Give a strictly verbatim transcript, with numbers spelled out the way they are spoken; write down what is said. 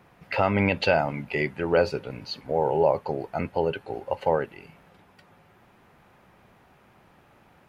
Becoming a town gave the residents more local and political authority.